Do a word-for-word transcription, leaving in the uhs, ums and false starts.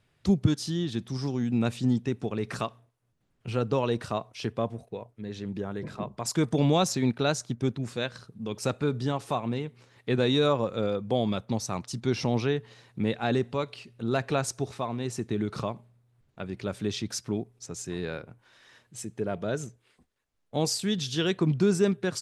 tout petit, j'ai toujours eu une affinité pour les cras. J'adore les cras, je sais pas pourquoi, mais j'aime bien les cras. Parce que pour moi, c'est une classe qui peut tout faire, donc ça peut bien farmer. Et d'ailleurs, euh, bon, maintenant ça a un petit peu changé, mais à l'époque, la classe pour farmer, c'était le cra, avec la flèche explo, ça c'est, euh, c'était la base. Ensuite, je dirais comme deuxième perso,